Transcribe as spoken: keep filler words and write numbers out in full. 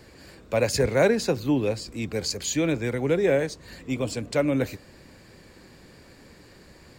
para cerrar esas dudas y percepciones de irregularidades y concentrarnos en la gestión.